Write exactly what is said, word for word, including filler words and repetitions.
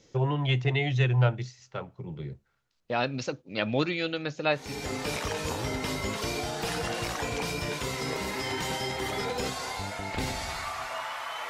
Onun yeteneği üzerinden bir sistem kuruluyor. Yani mesela ya Mourinho'nun mesela sistem...